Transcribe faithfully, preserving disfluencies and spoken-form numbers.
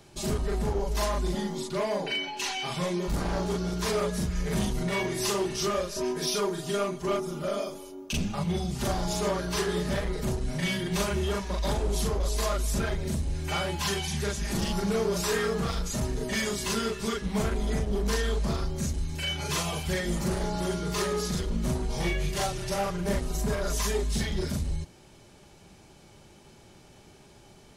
Looking for a father, he was gone. I hung around with the thugs, and even though they sold drugs, they showed a young brother love. I moved on, started really hanging. Needed money of my own, so I started slanging. I ain't guilty, cause even though I sell rocks, it feels good putting money in your mailbox. I love paying rent when the rent's due. I hope you got the diamond necklace that I sent to you.